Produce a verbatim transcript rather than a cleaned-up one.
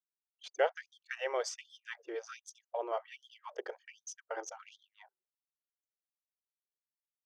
В-четвертых, необходима усиление активизации в полном объеме фотоконференции по разоружению.